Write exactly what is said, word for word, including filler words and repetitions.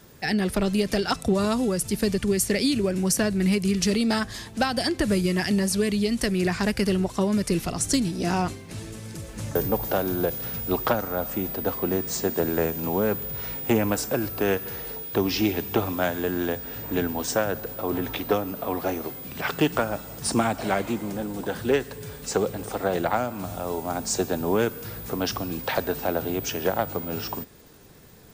أن الفرضية الأقوى هو استفادة إسرائيل والموساد من هذه الجريمة بعد أن تبين أن الزويري ينتمي إلى حركة المقاومة الفلسطينية. النقطة القارة في تدخلات السادة النواب هي مسألة توجيه التهمة للموساد أو للكيدان أو لغيره. الحقيقة سمعت العديد من المداخلات سواء في الرأي العام أو مع السادة النواب، فما شكون يتحدث على غياب شجاعة، فما شكون